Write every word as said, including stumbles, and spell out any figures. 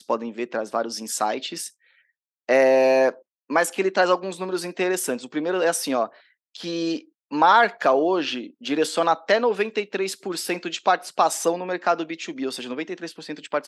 podem ver, traz vários insights, é, mas que ele traz alguns números interessantes. O primeiro é assim, ó, que marca hoje direciona até noventa e três por cento de participação no mercado B dois B, ou seja, noventa e três por cento de participação